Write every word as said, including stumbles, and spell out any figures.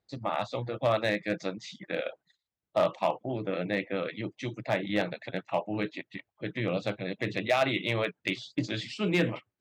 这马拉松的话，那个整体的呃跑步的那个又就不太一样的，可能跑步会会会对我来说可能变成压力，因为得一直去训练嘛。